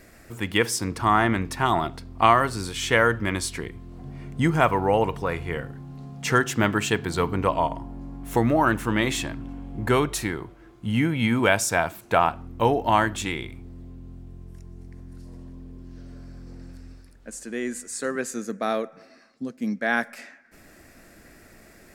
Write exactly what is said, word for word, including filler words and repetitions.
The gifts and time and talent, ours is a shared ministry. You have a role to play here. Church membership is open to all. For more information, go to u u s f dot org. As today's service is about looking back